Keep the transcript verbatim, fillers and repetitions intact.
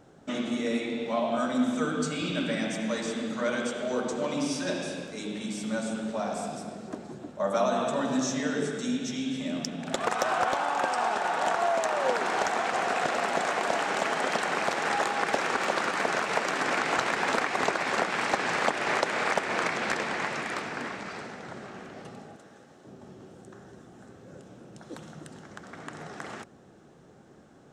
A P A while earning thirteen advanced placement credits or twenty-six A P semester classes. Our valedictorian this year is D G Kim.